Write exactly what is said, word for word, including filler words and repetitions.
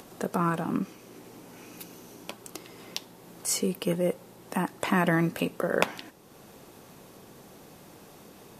the bottom to give it that pattern paper.